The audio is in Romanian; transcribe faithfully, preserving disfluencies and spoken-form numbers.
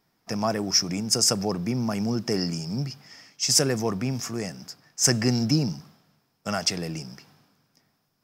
de mare ușurință să vorbim mai multe limbi și să le vorbim fluent, să gândim în acele limbi.